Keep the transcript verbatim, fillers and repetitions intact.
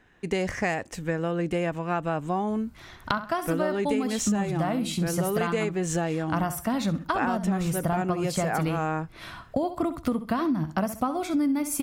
Idé chet, velo idé авраба вон. Оказывая помощь нуждающимся странам, расскажем об одной из стран-получателей. Округ Туркана, расположенный на севере